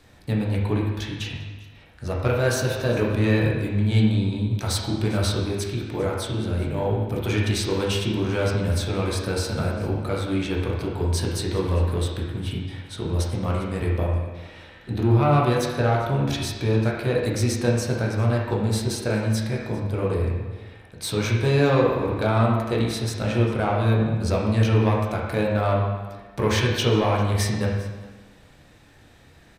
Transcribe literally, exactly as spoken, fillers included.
Měme několik příčin. Za prvé se v té době vymění ta skupina sovětských poradců za jinou, protože ti slovenští buržoazní nacionalisté se najednou ukazují, že pro tu koncepci toho velkého spiknutí jsou vlastně malými rybami. Druhá věc, která k tomu přispěje, tak je existence tzv. Komise stranické kontroly, což byl orgán, který se snažil právě zaměřovat také na prošetřování jaksi